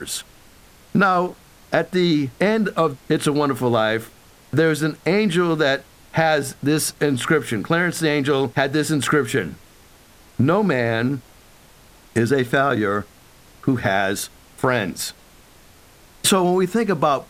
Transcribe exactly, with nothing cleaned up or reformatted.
Now, at the end of It's a Wonderful Life, there's an angel that has this inscription. Clarence the angel had this inscription: "No man is a failure who has friends." So when we think about